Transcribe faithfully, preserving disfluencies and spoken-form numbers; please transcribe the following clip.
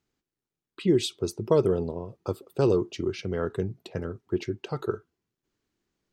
Pierce was the brother-in-law of fellow Jewish-American tenor Richard Tucker.